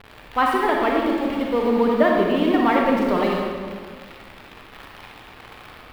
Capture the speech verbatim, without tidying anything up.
பசங்களை பள்ளிக்கு கூட்டிட்டு போகும்போதுதான் திடீர்னு மழை பெஞ்சு தொலையும்.